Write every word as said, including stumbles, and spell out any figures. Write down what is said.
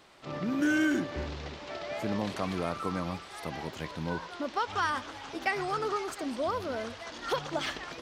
Nu! Filemon kan nu aankomen, jongen. Stap op direct omhoog. Maar papa, ik kan gewoon nog ondersteboven. Hopla.